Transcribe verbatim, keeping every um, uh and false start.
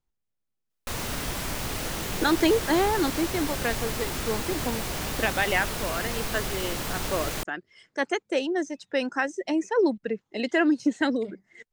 Não tem, é, não tem tempo pra fazer, tipo, não tem como trabalhar fora e fazer a foto, sabe. Até tem, mas é tipo, é em quase é insalubre, é literalmente insalubre.